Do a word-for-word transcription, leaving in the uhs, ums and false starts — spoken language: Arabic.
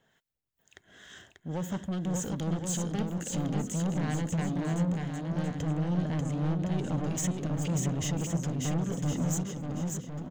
وافق مجلس إدارة سابق الذي على تعيين طلال الرياضي الرئيس التنفيذي لشركة البور